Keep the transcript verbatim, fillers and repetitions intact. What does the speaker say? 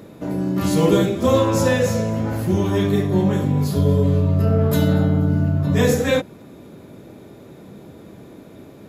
Solo entonces fue que comenzó este